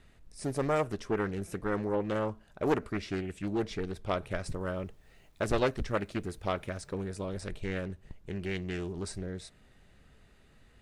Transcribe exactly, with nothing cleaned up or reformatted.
Since I'm out of the Twitter and Instagram world now, I would appreciate it if you would share this podcast around, as I like to try to keep this podcast going as long as I can and gain new listeners.